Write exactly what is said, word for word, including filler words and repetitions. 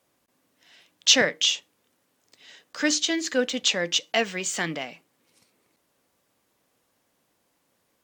Church. Christians go to church every Sunday.